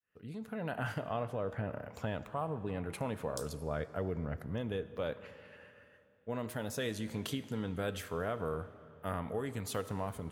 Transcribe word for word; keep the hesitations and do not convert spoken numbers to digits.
You can put an autoflower plant probably under twenty-four hours of light. I wouldn't recommend it, but what I'm trying to say is you can keep them in veg forever, um, or you can start them off in